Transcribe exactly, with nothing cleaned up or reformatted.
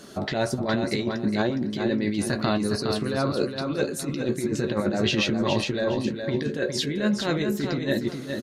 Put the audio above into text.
class one eight nine කියලා මේ visa කාණ්ඩව ඔස්ට්‍රේලියාව තුල සිටින පිරිසට වඩා විශේෂයෙන්ම ඔස්ට්‍රේලියාවේ පිටත ශ්‍රී ලංකාවේ සිටින